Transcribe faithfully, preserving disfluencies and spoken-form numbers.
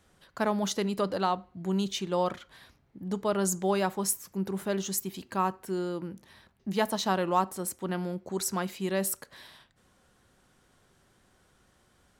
care au moștenit-o de la bunicii lor. După război a fost într-un fel justificat, viața și-a reluat, să spunem, un curs mai firesc.